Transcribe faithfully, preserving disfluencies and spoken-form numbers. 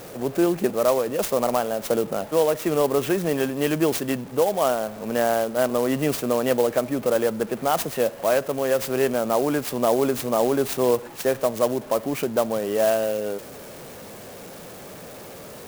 Бутылки, дворовое детство, нормальное абсолютно. Вел активный образ жизни, не любил сидеть дома. У меня, наверное, у единственного не было компьютера лет до пятнадцати, поэтому я все время на улицу, на улицу, на улицу. Всех там зовут покушать домой. Я